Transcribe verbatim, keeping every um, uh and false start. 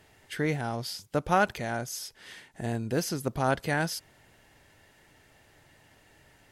Treehouse, the podcasts, and this is the podcast.